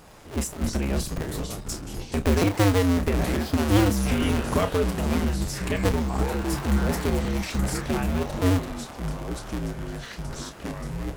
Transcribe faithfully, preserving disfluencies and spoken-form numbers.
ist Andreas Moser. Der Beraterin Bereich E S G, Corporate Governance, Capital Markets, Investor Relations, Climate and